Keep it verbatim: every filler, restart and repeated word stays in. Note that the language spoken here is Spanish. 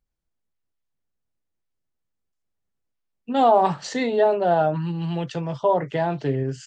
No, sí, anda mucho mejor que antes.